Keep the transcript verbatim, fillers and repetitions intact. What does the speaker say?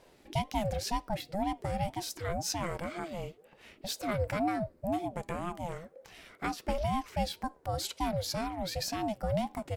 क्या केंद्र से कुछ दूरी पर एक स्थान से आ रहा है। स्थान का नाम नहीं बताया गया। आज पहले एक फेसबुक पोस्ट के अनुसार रूसी सैनिकों ने